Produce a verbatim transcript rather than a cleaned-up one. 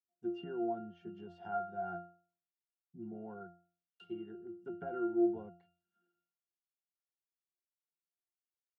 the tier one should just have that more cater, the better rulebook.